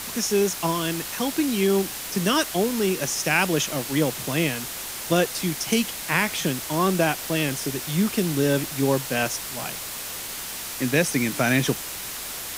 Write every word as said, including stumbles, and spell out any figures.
focuses on helping you to not only establish a real plan, but to take action on that plan so that you can live your best life. Investing in financial